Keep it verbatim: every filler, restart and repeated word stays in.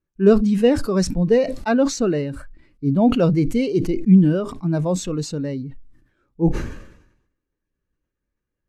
L'heure d'hiver correspondait à l'heure solaire, et donc l'heure d'été était une heure en avance sur le soleil. Au